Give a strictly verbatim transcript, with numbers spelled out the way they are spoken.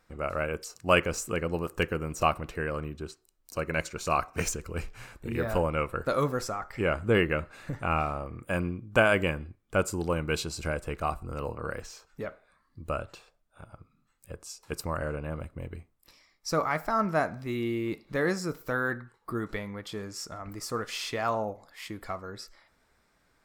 about, right? It's like a like a little bit thicker than sock material, and you just it's like an extra sock basically that yeah, you're pulling over. The over sock. Yeah, there you go. um, and that again, that's a little ambitious to try to take off in the middle of a race. Yep. But um, it's it's more aerodynamic maybe. So I found that the there is a third grouping, which is um, these sort of shell shoe covers.